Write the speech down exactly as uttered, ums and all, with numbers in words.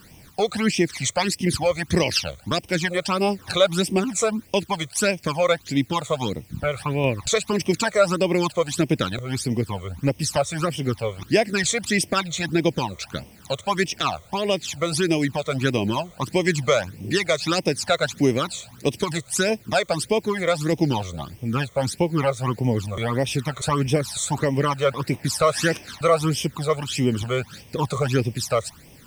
Ukrył się w hiszpańskim słowie proszę. Babka ziemniaczana, chleb ze smalcem. Odpowiedź C, faworek, czyli por favor. Per favor. Sześć pączków czeka za dobrą odpowiedź na pytanie. Jestem gotowy. Na pistację zawsze gotowy. Jak najszybciej spalić jednego pączka? Odpowiedź A. Polać benzyną i potem wiadomo. Odpowiedź B. Biegać, latać, skakać, pływać. Odpowiedź C. Daj pan spokój, raz w roku można. Daj pan spokój, raz w roku można. Ja właśnie tak cały czas słucham radia o tych pistacjach. Od razu szybko zawróciłem, żeby o to chodzi, o te pistacje.